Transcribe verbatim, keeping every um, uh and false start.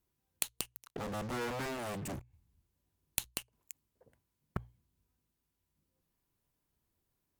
Òdòdó olóyin ejò.